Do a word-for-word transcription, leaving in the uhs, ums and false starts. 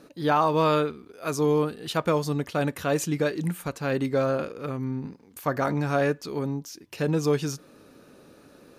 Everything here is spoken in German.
Ja, aber also ich habe ja auch so eine kleine Kreisliga-Innenverteidiger-Vergangenheit ähm, und kenne solche